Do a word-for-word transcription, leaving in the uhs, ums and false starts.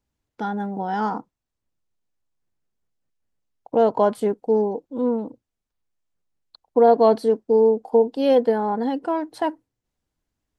나는 거야. 그래가지고, 음, 그래가지고, 거기에 대한 해결책